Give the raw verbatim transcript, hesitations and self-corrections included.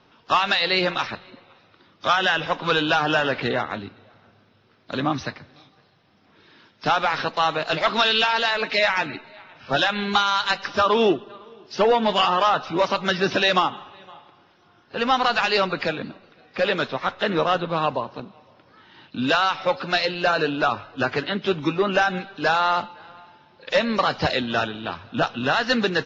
قام إليهم أحد قال الحكم لله لا لك يا علي. الإمام سكت. تابع خطابه الحكم لله لا لك يا علي. فلما أكثروا سووا مظاهرات في وسط مجلس الإمام. الإمام رد عليهم بكلمة، كلمة حق يراد بها باطل. لا حكم إلا لله، لكن أنتم تقولون لا لا إمرة إلا لله. لا، لازم بالنتيجة